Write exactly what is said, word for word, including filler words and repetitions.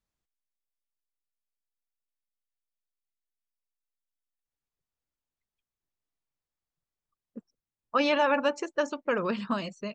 Oye, la verdad sí está súper bueno ese.